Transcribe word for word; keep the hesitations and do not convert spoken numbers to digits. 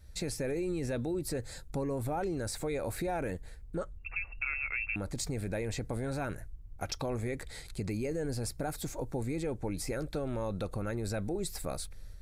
Seryjni zabójcy polowali na swoje ofiary, no, automatycznie wydają się powiązane. Aczkolwiek, kiedy jeden ze sprawców opowiedział policjantom o dokonaniu zabójstwa,